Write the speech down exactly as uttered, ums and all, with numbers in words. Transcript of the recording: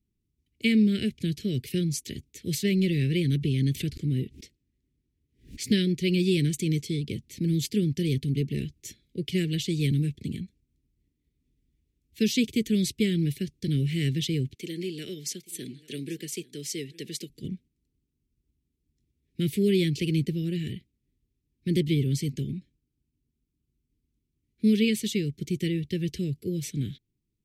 Emma öppnar takfönstret och svänger över ena benet för att komma ut. Snön tränger genast in i tyget, men hon struntar i att hon blir blöt och krävlar sig igenom öppningen. Försiktigt tar hon spjärn med fötterna och häver sig upp till den lilla avsatsen där de brukar sitta och se ut över Stockholm. Man får egentligen inte vara här, men det bryr hon sig inte om. Hon reser sig upp och tittar ut över takåsarna